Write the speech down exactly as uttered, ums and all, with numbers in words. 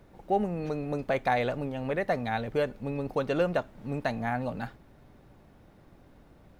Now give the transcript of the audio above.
ว่ามึงมึงมึงไปไกลแล้วมึงยังไม่ได้แต่งงานเลยเพื่อนมึงมึงควรจะเริ่มจากมึงแต่งงานก่อนนะ